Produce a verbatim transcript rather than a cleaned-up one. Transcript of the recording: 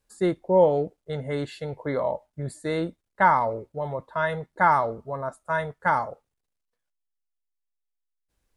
say crow in Haitian Creole. You say cow. One more time, cow. One last time, cow.